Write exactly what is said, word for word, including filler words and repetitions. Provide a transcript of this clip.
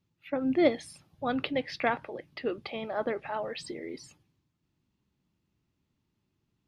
From this, one can extrapolate to obtain other power series.